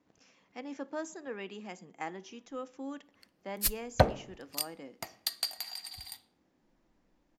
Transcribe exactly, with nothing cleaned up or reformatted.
And if a person already has an allergy to a food, then yes, he should avoid it.